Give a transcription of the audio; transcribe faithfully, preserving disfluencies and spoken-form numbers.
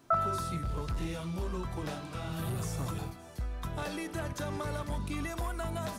supporter yango lokola nga Alida Chamala mokili monanga